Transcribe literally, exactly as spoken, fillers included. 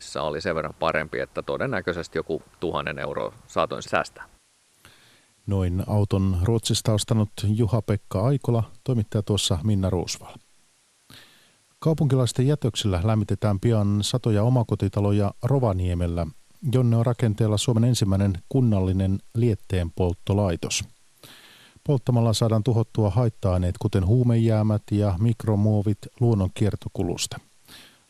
oli sen verran parempi, että todennäköisesti joku tuhannen euroa saatoin säästää. Noin auton Ruotsista ostanut Juha-Pekka Aikola, toimittaja tuossa Minna Ruusval. Kaupunkilaisten jätöksillä lämmitetään pian satoja omakotitaloja Rovaniemellä, jonne on rakenteella Suomen ensimmäinen kunnallinen lietteenpolttolaitos. Polttamalla saadaan tuhottua haitta-aineet, kuten huumejäämät ja mikromuovit luonnon kiertokulusta.